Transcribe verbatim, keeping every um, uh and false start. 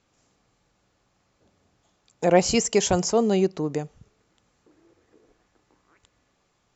российский шансон на ютубе